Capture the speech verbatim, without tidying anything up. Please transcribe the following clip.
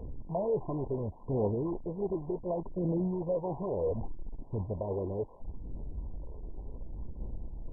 My hunting story isn't a bit like any you've ever heard, said the Baroness.